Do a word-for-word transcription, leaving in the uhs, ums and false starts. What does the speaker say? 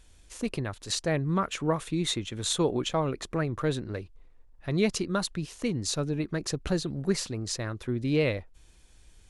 thick enough to stand much rough usage of a sort which I will explain presently, and yet it must be thin so that it makes a pleasant whistling sound through the air.